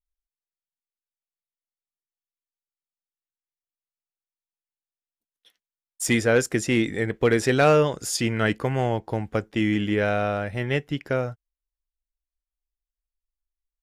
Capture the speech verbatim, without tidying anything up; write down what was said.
Sí, sabes que sí, en- por ese lado, si no hay como compatibilidad genética,